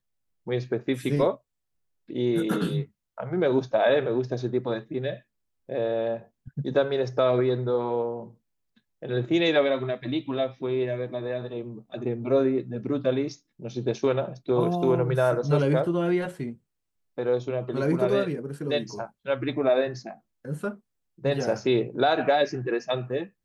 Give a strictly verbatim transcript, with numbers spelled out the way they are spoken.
muy específico. Sí. Y a mí me gusta, ¿eh? Me gusta ese tipo de cine. Eh, yo también he estado viendo... En el cine he ido a ver alguna película, fui a ver la de Adrien, Adrien Brody, de Brutalist, no sé si te suena, estuvo, oh, estuvo nominada a los Oscars. No la he visto todavía, sí. Pero es una película no la he visto todavía, pero sí lo densa, es una película densa. ¿Densa? Densa, ya. Sí. Larga, es interesante,